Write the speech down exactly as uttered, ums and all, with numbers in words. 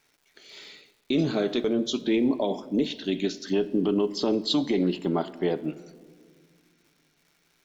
Inhalte können zudem auch nicht registrierten Benutzern zugänglich gemacht werden.